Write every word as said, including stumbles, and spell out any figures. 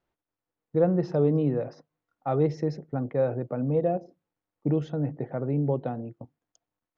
Grandes avenidas, a veces flanqueadas de palmeras, cruzan este jardín botánico.